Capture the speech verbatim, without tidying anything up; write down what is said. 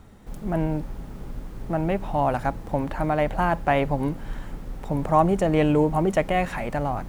มันมันไม่พอหรอกครับผมทำอะไรพลาดไปผมผมพร้อมที่จะเรียนรู้พร้อมที่จะแก้ไขตลอด